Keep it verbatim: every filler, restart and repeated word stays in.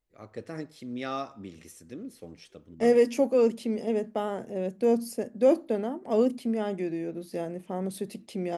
Hakikaten kimya bilgisi değil mi sonuçta bunlar? Evet, çok ağır kimya. Evet, ben evet dört dört dönem ağır kimya görüyoruz, yani farmasötik kimya